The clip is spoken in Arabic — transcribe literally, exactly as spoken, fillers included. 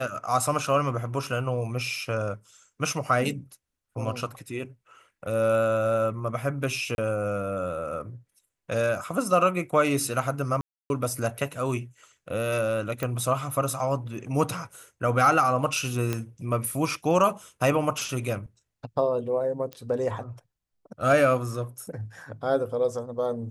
عصام الشوالي ما بحبوش لانه مش مش محايد في اه. ماتشات كتير. أه ما بحبش. أه أه حافظ دراجي كويس الى حد ما مقبول، بس لكاك قوي. أه لكن بصراحة فارس عوض متعة. لو بيعلق على ماتش ما فيهوش كورة هيبقى ماتش جامد. اه اللي هو اي ماتش باليه حتى. ايوه بالظبط. عادي خلاص احنا بقى